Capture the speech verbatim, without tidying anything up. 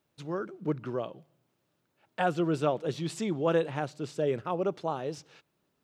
God's word would grow. As a result, as you see what it has to say and how it applies